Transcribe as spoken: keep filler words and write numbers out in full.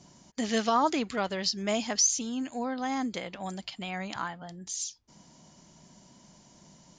The Vivaldi brothers may have seen or landed on the Canary Islands.